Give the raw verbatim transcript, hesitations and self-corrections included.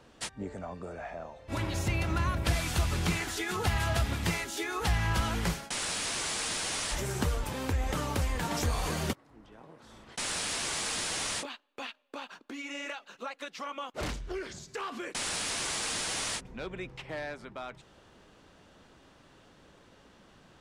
you can all go to hell. When you see my face, up against you, hell, up against you, hell. I'm jealous. Ba, ba, ba, beat it up like a drummer. Stop it! Nobody cares about you.